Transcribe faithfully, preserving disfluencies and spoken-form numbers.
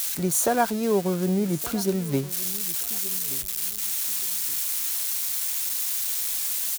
Les salariés aux revenus les plus élevés.